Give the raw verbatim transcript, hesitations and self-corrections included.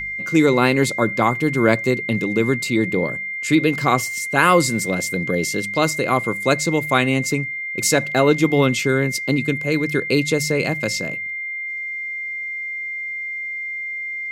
Clear aligners are doctor-directed and delivered to your door. Treatment costs thousands less than braces, plus they offer flexible financing, accept eligible insurance, and you can pay with your H S A F S A.